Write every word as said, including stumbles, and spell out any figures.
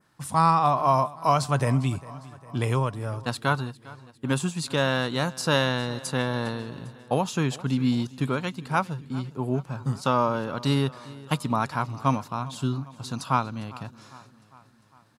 fra, og, og, og også hvordan vi laver det. Lad os gøre det. Jamen, jeg synes, vi skal ja, tage, tage oversøs, fordi vi dykker ikke rigtig kaffe i Europa. Mm. Så, og det er rigtig meget, kaffen kommer fra Syd- og Centralamerika.